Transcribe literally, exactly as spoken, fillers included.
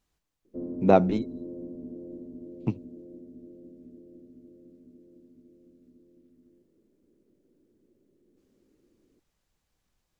Da Bi.